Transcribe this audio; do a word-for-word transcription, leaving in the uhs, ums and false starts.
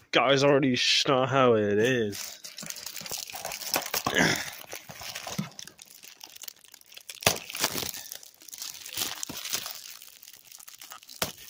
guys already know how it is.